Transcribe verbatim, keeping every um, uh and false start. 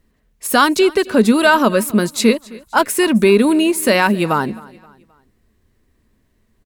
سانچی تہٕ کھجوراہوَس منٛز چھِ اکثر بیرونی سیاح یِوان۔